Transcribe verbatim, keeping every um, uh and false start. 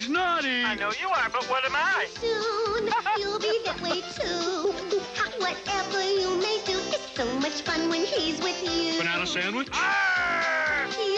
Naughty! I know you are, but what am I? Soon, you'll be that way too. Whatever you may do, it's so much fun when he's with you. Banana sandwich? Arr!